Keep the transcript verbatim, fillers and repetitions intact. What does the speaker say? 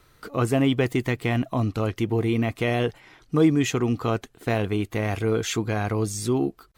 A zenei betéteken Antal Tibor énekel, mai műsorunkat felvételről sugározzuk.